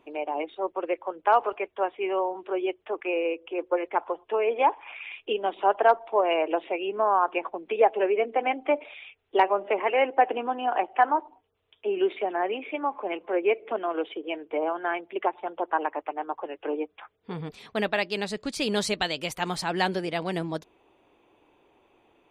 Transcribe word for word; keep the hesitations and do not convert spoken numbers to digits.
Primera, eso por descontado, porque esto ha sido un proyecto que, que por el que apostó ella y nosotros pues lo seguimos a pie juntillas, pero evidentemente la Concejalía del Patrimonio estamos ilusionadísimos con el proyecto, no lo siguiente, es una implicación total la que tenemos con el proyecto. Uh-huh. Bueno, para quien nos escuche y no sepa de qué estamos hablando, dirá, bueno, en motivo